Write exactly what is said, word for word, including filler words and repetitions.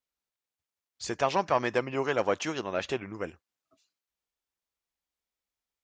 Cet argent permet d'améliorer la voiture et d'en acheter de nouvelles.